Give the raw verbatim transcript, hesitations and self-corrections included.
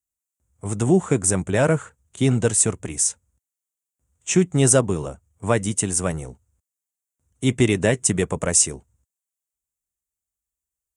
В двух экземплярах киндер-сюрприз. Чуть не забыла, водитель звонил. И передать тебе попросил.